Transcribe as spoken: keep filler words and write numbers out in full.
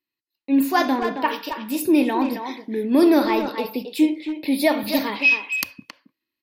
Une fois dans le parc Disneyland, le monorail effectue plusieurs virages.